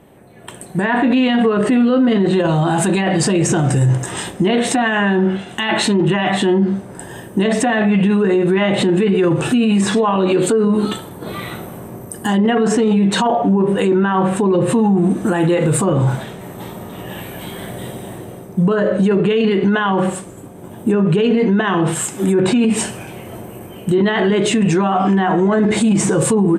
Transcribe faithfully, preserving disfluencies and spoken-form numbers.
Back again for a few little minutes, y'all. I forgot to say something. Next time, Action Jackson, next time you do a reaction video, please swallow your food. I never seen you talk with a mouthful of food like that before. But your gated mouth, your gated mouth, your teeth did not let you drop not one piece of food